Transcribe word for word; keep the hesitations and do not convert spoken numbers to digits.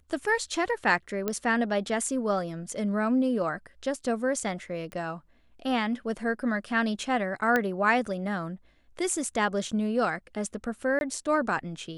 The first cheddar factory was founded by Jesse Williams in Rome, New York, just over a century ago, and, with Herkimer County cheddar already widely known, this established New York as the preferred store-bought cheese.